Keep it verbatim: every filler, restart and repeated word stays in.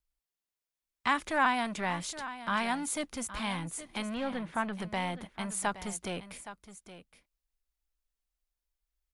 After I undressed, I unzipped his pants and kneeled in front of the bed and sucked his dick.